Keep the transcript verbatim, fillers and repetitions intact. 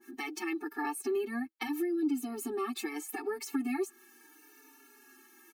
Bedtime procrastinator, everyone deserves a mattress that works for theirs.